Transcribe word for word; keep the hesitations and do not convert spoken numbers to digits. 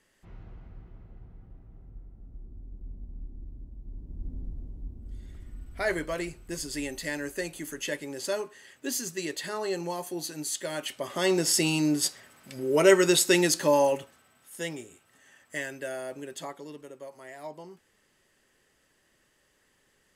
Hi everybody, this is Ian Tanner. Thank you for checking this out. This is the Italian Waffles and Scotch behind the scenes, whatever this thing is called, thingy. And uh, I'm going to talk a little bit about my album.